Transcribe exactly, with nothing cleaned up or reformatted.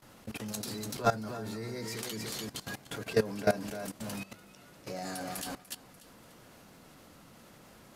tunazimplana kuzi execute tokea undani. Yeah.